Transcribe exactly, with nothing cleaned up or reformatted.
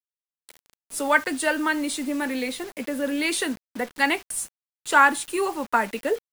So what is Jalman-Nishijima relation? It is a relation that connects charge q of a particle